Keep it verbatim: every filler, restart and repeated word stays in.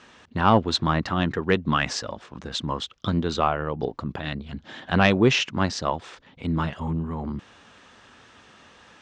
Now was my time to rid myself of this most undesirable companion, and I wished myself in my own room.